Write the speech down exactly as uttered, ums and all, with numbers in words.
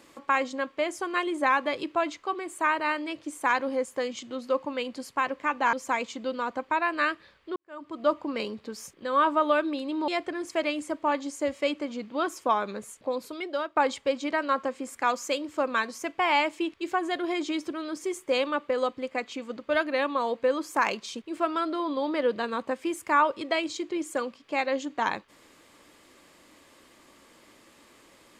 página personalizada e pode começar a anexar o restante dos documentos para o cadastro no site do Nota Paraná no campo Documentos. Não há valor mínimo e a transferência pode ser feita de duas formas. O consumidor pode pedir a nota fiscal sem informar o C P F e fazer o registro no sistema pelo aplicativo do programa ou pelo site, informando o número da nota fiscal e da instituição que quer ajudar.